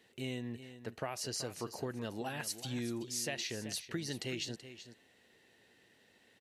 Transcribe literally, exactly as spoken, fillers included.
in the process of recording the last few sessions, presentations.